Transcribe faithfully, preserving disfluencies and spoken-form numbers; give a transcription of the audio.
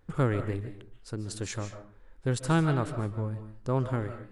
Hurry, David, said Mister Sharp. There's time enough, my boy. Don't hurry.